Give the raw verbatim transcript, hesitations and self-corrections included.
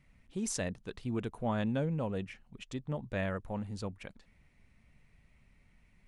He said that he would acquire no knowledge which did not bear upon his object.